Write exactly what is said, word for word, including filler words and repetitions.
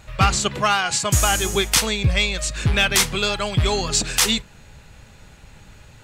By surprise, somebody with clean hands, now they blood on yours. Eat